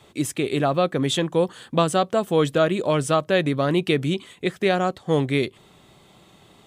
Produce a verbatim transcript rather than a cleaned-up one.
इसके अलावा कमीशन को बाज़ाब्ता फौजदारी और ज़ाब्ता दीवानी के भी इख्तियारात होंगे।